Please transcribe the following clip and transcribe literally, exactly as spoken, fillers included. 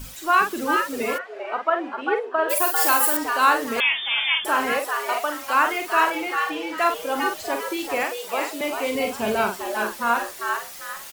स्वाक रूप में अपन बीस वर्षक शासन काल में साहेब अपन कार्यकाल में तीन टा प्रमुख शक्ति के वश में केने छला, अर्थात